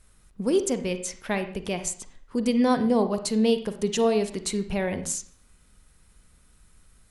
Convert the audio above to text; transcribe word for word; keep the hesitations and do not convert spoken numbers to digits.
"Wait a bit," cried the guest, who did not know what to make of the joy of the two parents.